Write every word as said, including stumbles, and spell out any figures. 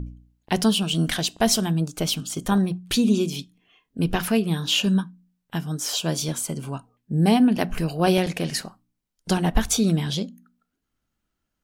Attention, je ne crache pas sur la méditation, c'est un de mes piliers de vie. Mais parfois, il y a un chemin avant de choisir cette voie, même la plus royale qu'elle soit. Dans la partie immergée,